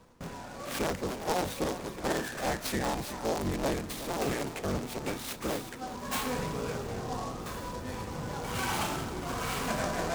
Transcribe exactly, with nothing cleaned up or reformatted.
Shepard also proposed axioms formulated solely in terms of his script.